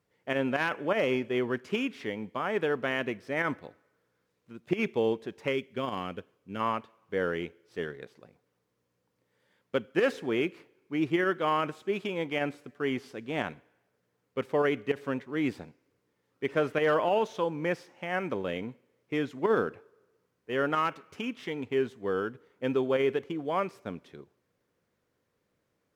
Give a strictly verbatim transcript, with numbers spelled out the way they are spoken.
And in that way, they were teaching, by their bad example, the people to take God not very seriously. But this week, we hear God speaking against the priests again, but for a different reason, because they are also mishandling his word. They are not teaching his word in the way that he wants them to.